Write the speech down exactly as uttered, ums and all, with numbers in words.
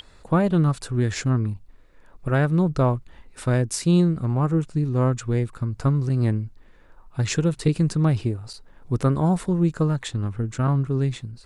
quiet enough to reassure me, but I have no doubt if I had seen a moderately large wave come tumbling in, I should have taken to my heels, with an awful recollection of her drowned relations.